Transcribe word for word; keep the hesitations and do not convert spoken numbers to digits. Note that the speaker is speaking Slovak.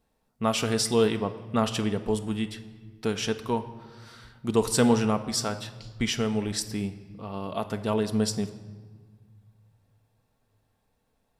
Naše heslo je iba navštíviť a pozbudiť, to je všetko. Kto chce, môže napísať, píšeme mu listy a tak ďalej, sme s ním